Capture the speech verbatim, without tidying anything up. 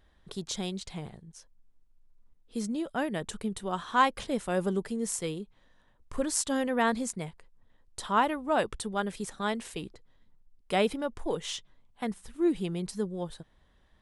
He changed hands. His new owner took him to a high cliff overlooking the sea, put a stone around his neck, tied a rope to one of his hind feet, gave him a push, and threw him into the water.